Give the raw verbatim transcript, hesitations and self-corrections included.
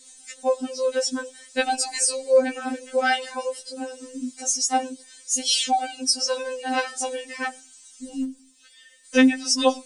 gebrochen, so dass man, wenn man sowieso immer nur einkauft, ähm, dass es dann sich schon zusammen äh, sammeln kann. Mhm. Dann gibt es noch